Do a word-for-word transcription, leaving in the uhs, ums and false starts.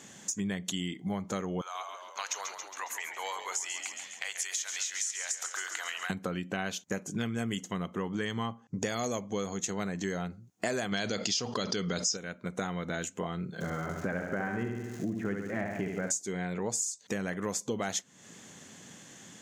Ezt mindenki mondta róla, nagyon profin dolgozik, edzésen is viszi ezt a kőkemény mentalitást, tehát nem, nem itt van a probléma, de alapból, hogyha van egy olyan elemed, aki sokkal többet szeretne támadásban ö, szerepelni, úgyhogy elképesztően rossz, tényleg rossz dobás,